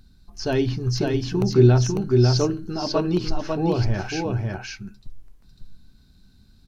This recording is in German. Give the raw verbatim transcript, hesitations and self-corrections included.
Zeichen sind zugelassen, zugelassen, sollten aber nicht aber vorherrschen. Nicht vorherrschen.